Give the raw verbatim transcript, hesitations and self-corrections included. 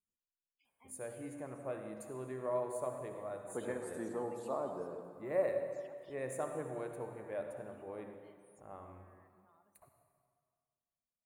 So he's gonna play the utility role. Some people had against his old side there. Yeah, yeah. Some people were talking about Tanner Boyd. Um,